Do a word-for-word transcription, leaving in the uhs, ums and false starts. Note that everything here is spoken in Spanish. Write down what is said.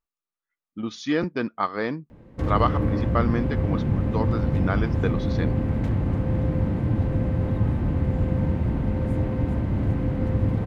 Lucien Den Arène trabaja principalmente como escultor desde finales de los sesenta.